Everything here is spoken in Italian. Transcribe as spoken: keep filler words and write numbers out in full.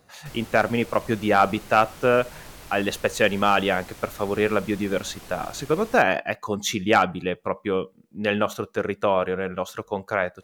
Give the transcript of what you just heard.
in termini proprio di habitat alle specie animali, anche per favorire la biodiversità. Secondo te è conciliabile proprio nel nostro territorio, nel nostro concreto?